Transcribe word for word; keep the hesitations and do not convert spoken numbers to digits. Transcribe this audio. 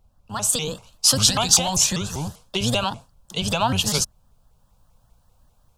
Moi, c'est ceux qui m'inquiètent. Évidemment, évidemment, je sais.